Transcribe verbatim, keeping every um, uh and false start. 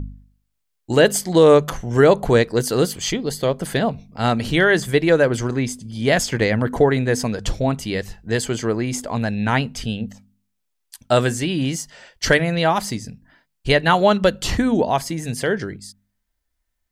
Let's look real quick. Let's let's shoot. Let's throw up the film. Um, here is video that was released yesterday. I'm recording this on the twentieth. This was released on the nineteenth of Aziz training in the offseason. He had not one but two offseason surgeries.